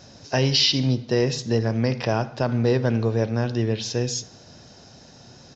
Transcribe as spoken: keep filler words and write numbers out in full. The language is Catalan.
Haiximites de la Meca també van governar diverses.